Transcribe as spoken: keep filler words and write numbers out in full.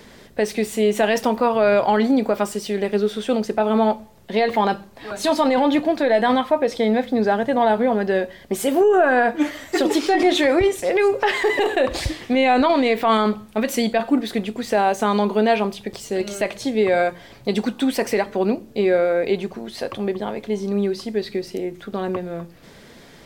parce que c'est, ça reste encore euh, en ligne, quoi. Enfin, c'est sur les réseaux sociaux, donc c'est pas vraiment réel. Enfin, on a... ouais. Si on s'en est rendu compte euh, la dernière fois, parce qu'il y a une meuf qui nous a arrêtés dans la rue en mode euh, mais c'est vous euh, sur TikTok, et je fais oui, c'est nous. Mais euh, non, on est, enfin, en fait, c'est hyper cool parce que du coup, ça, ça a un engrenage un petit peu qui, se, qui s'active et, euh, et du coup, tout s'accélère pour nous. Et, euh, et du coup, ça tombait bien avec les Inouïs aussi parce que c'est tout dans la même. Euh,